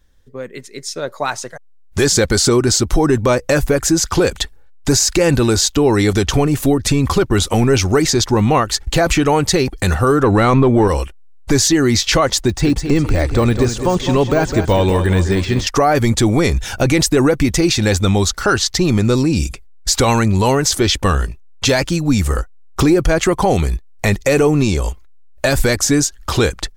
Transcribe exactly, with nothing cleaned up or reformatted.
but it's it's a classic. This episode is supported by F X's Clipped, the scandalous story of the twenty fourteen Clippers owner's racist remarks captured on tape and heard around the world. The series charts the tape's impact on a dysfunctional basketball organization striving to win against their reputation as the most cursed team in the league. Starring Lawrence Fishburne, Jackie Weaver, Cleopatra Coleman, and Ed O'Neill. F X's Clipped.